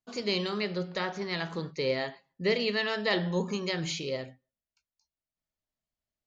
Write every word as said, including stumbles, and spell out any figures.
Molti dei nomi adottati nella contea derivano dal Buckinghamshire.